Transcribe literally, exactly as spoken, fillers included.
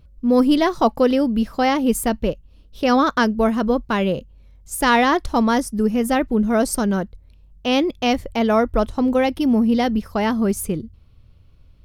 মহিলাসকলেও বিষয়া হিচাপে সেৱা আগবঢ়াব পাৰে ছাৰা থমাছ দুহেজাৰ পোন্ধৰ চনত এন এফ এলৰ প্ৰথমগৰাকী মহিলা বিষয়া হৈছিল।